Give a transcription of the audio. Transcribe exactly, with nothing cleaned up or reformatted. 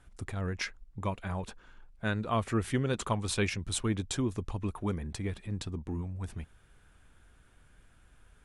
the carriage, got out, and after a few minutes' conversation persuaded two of the public women to get into the brougham with me.